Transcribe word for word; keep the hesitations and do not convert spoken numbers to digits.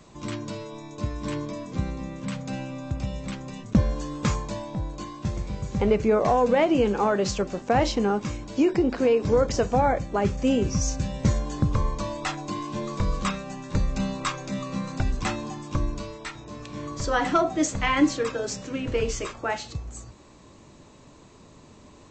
And if you're already an artist or professional, you can create works of art like these. So I hope this answered those three basic questions.